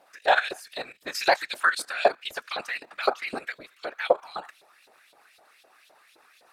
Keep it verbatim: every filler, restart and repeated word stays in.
Yeah, it's, and this is actually the first uh, piece of content about Jalen that we've put out on